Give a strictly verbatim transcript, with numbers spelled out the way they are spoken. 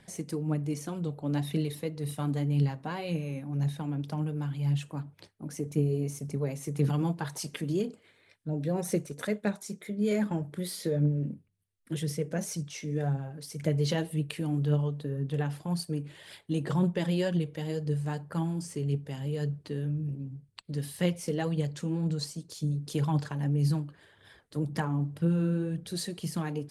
C'était au mois de décembre, donc on a fait les fêtes de fin d'année là-bas et on a fait en même temps le mariage, quoi. Donc c'était c'était ouais, c'était vraiment particulier. L'ambiance était très particulière. En plus, hem, je sais pas si tu as si tu as déjà vécu en dehors de de la France, mais les grandes périodes, les périodes de vacances et les périodes de, mmh, de fêtes, c'est là où il y a tout le monde aussi qui qui rentre à la maison. Donc tu as un peu tous ceux qui sont à